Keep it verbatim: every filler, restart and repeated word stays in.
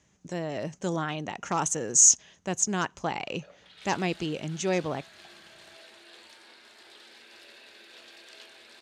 the the line that crosses. That's not play. That might be enjoyable.